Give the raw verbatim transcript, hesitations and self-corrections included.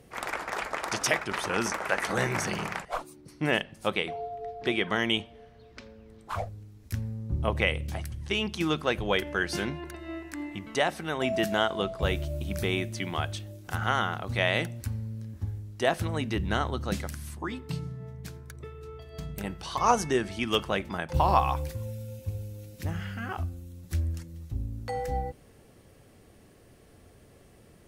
Detective says the cleansing. Okay, Bigot Bernie. Okay, I think you look like a white person. He definitely did not look like he bathed too much. Aha, uh-huh, okay. Definitely did not look like a freak. And positive he looked like my paw. Now how?